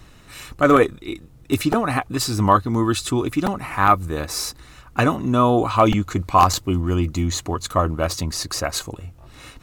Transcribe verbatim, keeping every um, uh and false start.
By the way, if you don't have, this is the Market Movers tool. If you don't have this, I don't know how you could possibly really do sports card investing successfully.